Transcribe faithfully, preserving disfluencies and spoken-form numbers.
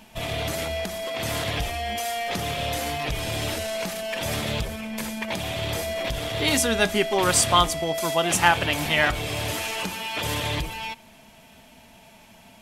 These are the people responsible for what is happening here.